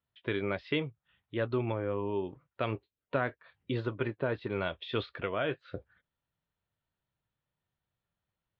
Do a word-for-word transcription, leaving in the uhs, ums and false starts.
четыре на семь, я думаю, там так изобретательно все скрывается.